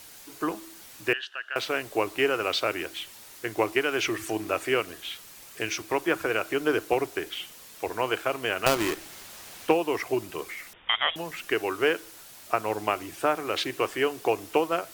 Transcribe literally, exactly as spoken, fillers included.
ejemplo de esta casa en cualquiera de las áreas, en cualquiera de sus fundaciones, en su propia federación de deportes, por no dejarme a nadie, todos juntos. Tenemos que volver a normalizar la situación con toda